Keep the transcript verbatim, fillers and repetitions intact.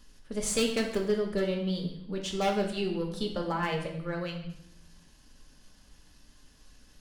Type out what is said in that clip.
for the sake of the little good in me, which love of you will keep alive and growing.